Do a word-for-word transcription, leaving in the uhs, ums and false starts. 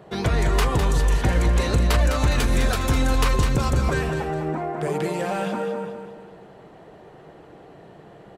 Baby, I